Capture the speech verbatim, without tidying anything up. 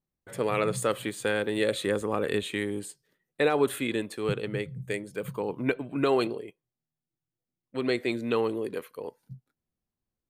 To a lot of the stuff she said, and yeah, she has a lot of issues, and I would feed into it and make things difficult kn knowingly. Would make things knowingly difficult.